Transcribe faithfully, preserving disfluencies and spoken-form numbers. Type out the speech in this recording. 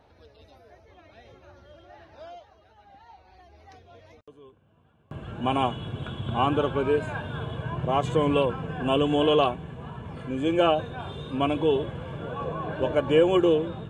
మన ఆంధ్రప్రదేశ్ రాష్ట్రంలో నలుమూలల నిజంగా మనకు ఒక దేవుడు